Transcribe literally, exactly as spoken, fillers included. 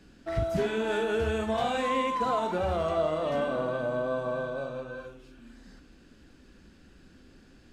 Tüm ay kadar